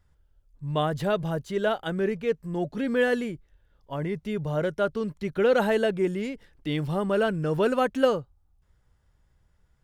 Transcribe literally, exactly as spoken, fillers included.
माझ्या भाचीला अमेरिकेत नोकरी मिळाली आणि ती भारतातून तिकडं राहायला गेली तेव्हा मला नवल वाटलं.